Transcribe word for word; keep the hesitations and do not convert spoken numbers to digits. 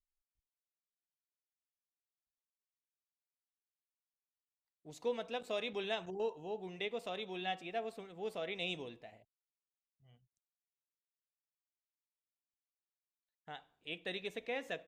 उसको मतलब सॉरी बोलना, वो वो गुंडे को सॉरी बोलना चाहिए था, वो सुन- वो सॉरी नहीं बोलता है। हम्म। हाँ, एक तरीके से कह सकते